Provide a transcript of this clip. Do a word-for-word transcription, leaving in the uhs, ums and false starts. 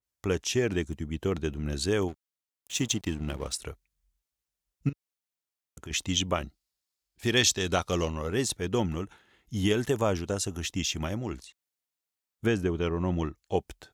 plăceri decât iubitor de Dumnezeu, și citiți dumneavoastră. Nu câștigi bani. Firește, dacă îl onorezi pe Domnul, El te va ajuta să câștigi și mai mulți. Vezi Deuteronomul opt,